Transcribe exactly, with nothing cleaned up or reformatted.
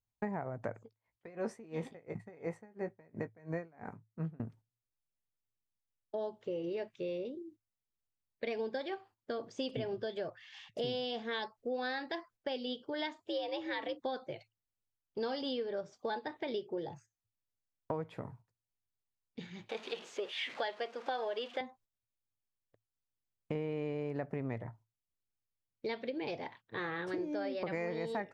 es Avatar. Pero sí, ese, ese, ese dep- depende de la... ujú. Ok, ok. Pregunto yo. To- Sí, Sí, pregunto yo. sí. Eh, ajá, ¿cuántas películas tiene Harry Potter? No libros, ¿cuántas películas? Ocho. Sí. ¿Cuál fue tu favorita? Eh, la primera. La primera. Ah, bueno, Sí, todavía era porque muy, exacto.